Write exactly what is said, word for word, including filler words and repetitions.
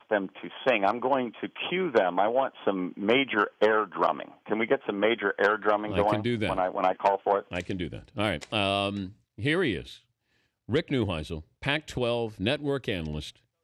them to sing, I'm going to cue them. I want some major air drumming. Can we get some major air drumming going? I can do that. When I, when I call for it? I can do that. All right. Um, here he is. Rick Neuheisel, Pac twelve network analyst.